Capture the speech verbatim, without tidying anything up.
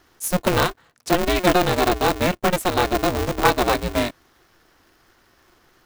ಸುಕುಲ ಚಂಡೀಗಢ ನಗರದ ಬೇರ್ಪಡಿಸಲಾಗದ ಒಂದು ಭಾಗವಾಗಿದೆ.